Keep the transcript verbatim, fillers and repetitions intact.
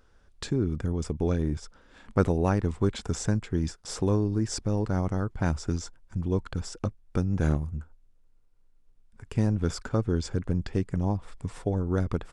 Too, there was a blaze, by the light of which the sentries slowly spelled out our passes and looked us up and down. The canvas covers had been taken off the four rapid